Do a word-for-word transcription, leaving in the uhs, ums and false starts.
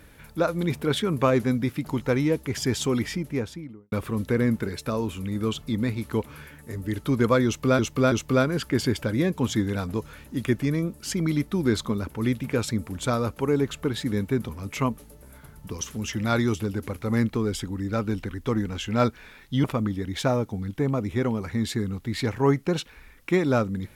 La administración Biden dificultaría que se solicite asilo en la frontera entre Estados Unidos y México en virtud de varios planes, planes, planes que se estarían considerando y que tienen similitudes con las políticas impulsadas por el expresidente Donald Trump. Dos funcionarios del Departamento de Seguridad del Territorio Nacional y una familiarizada con el tema dijeron a la agencia de noticias Reuters que la administración